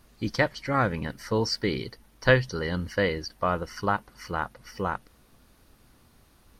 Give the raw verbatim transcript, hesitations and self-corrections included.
He kept driving at full speed, totally unfazed by the flap, flap, flap.